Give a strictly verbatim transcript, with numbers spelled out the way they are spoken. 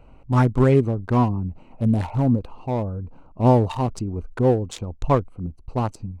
My brave are gone, and the helmet hard, all haughty with gold, shall part from its plaiting.